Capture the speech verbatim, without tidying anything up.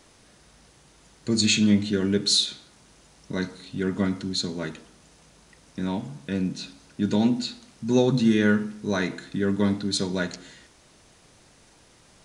positioning your lips like you're going to, so like, you know, and you don't blow the air like you're going to, so like